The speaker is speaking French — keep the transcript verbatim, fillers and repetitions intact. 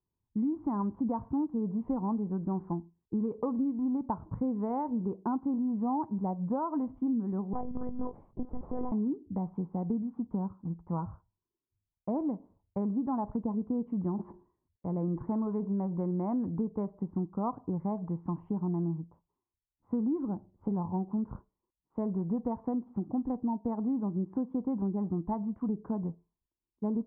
Lui, c'est un petit garçon qui est différent des autres enfants. Il est obnubilé par Prévert, il est intelligent, il adore le film Le Roi et l'Oiseau. Et sa seule amie, bah, c'est sa babysitter, Victoire. Elle, elle vit dans la précarité étudiante. Elle a une très mauvaise image d'elle-même, déteste son corps et rêve de s'enfuir en Amérique. Ce livre, c'est leur rencontre. Celle de deux personnes qui sont complètement perdues dans une société dont elles n'ont pas du tout les codes. La lecture